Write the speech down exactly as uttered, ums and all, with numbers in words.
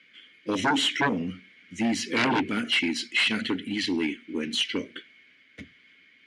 Although strong, these early batches shattered easily when struck.